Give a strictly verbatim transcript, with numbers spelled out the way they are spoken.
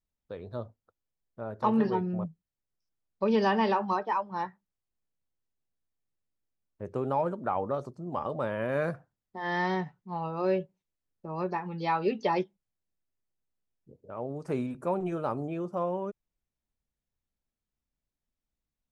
tiện hơn ờ, trong Ông cái này việc mà. làm. Ủa vậy là cái này là ông mở cho ông hả? Thì tôi nói lúc đầu đó tôi tính mở mà. À, trời ơi, trời ơi, bạn mình giàu dữ trời. Đâu thì có nhiêu làm nhiêu thôi.